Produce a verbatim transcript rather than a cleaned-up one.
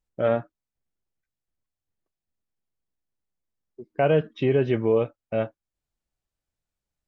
É, o cara tira de boa. É.